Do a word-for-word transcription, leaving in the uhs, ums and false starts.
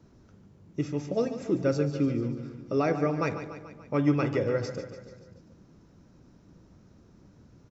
If a falling fruit doesn't kill you, a live round might, or you might get arrested.